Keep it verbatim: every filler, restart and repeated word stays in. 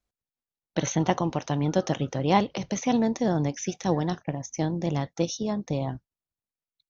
Presenta comportamiento territorial, especialmente donde exista buena floración de la "T. gigantea".